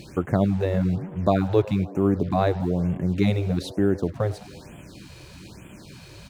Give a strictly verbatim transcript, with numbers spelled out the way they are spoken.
overcome them by looking through the Bible and, and gaining those spiritual principles.